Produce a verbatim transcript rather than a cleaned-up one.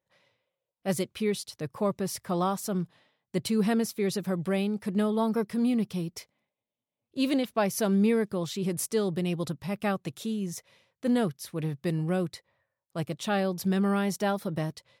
As it pierced the corpus callosum, the two hemispheres of her brain could no longer communicate. Even if by some miracle she had still been able to peck out the keys, the notes would have been rote, like a child's memorized alphabet,